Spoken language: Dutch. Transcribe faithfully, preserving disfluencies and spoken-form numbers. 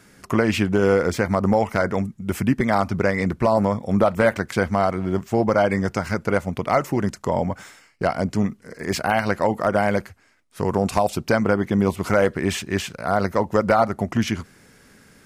Het college de, zeg maar, de mogelijkheid om de verdieping aan te brengen in de plannen. Om daadwerkelijk zeg maar, de voorbereidingen te treffen om tot uitvoering te komen. Ja, en toen is eigenlijk ook uiteindelijk, zo rond half september heb ik inmiddels begrepen, is, is eigenlijk ook daar de conclusie gekomen.